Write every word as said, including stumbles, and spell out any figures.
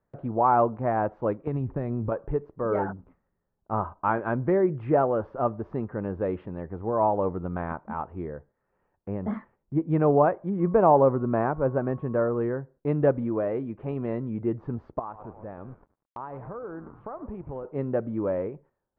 Wildcats, like anything but Pittsburgh. Yeah. Uh, I, I'm very jealous of the synchronization there because we're all over the map out here. And you, you know what? You, you've been all over the map, as I mentioned earlier. N W A, you came in, you did some spots with them. I heard from people at N W A